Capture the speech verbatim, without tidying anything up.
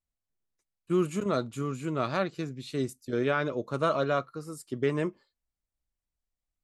Curcuna, curcuna. Herkes bir şey istiyor. Yani o kadar alakasız ki benim